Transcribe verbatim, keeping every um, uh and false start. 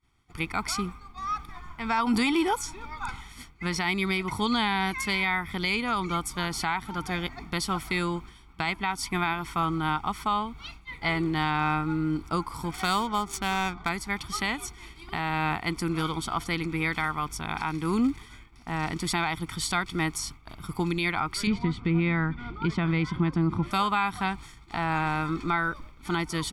Prikactie. En waarom doen jullie dat? We zijn hiermee begonnen twee jaar geleden omdat we zagen dat er best wel veel bijplaatsingen waren van uh, afval. En um, ook grof vuil wat uh, buiten werd gezet. Uh, en toen wilde onze afdeling beheer daar wat uh, aan doen. Uh, en toen zijn we eigenlijk gestart met gecombineerde acties. Dus beheer is aanwezig met een grof vuilwagen. Uh, maar vanuit de